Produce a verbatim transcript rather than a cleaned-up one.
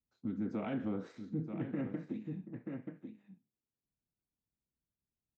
Das ist nicht so einfach. Das ist nicht so einfach.